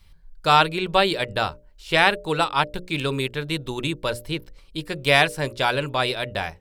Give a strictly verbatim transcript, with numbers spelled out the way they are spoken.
कारगिल ब्हाई अड्डा शैह्‌र कोला अट्ठ किलोमीटर दी दूरी पर स्थित इक गैर-संचालन ब्हाई अड्डा ऐ।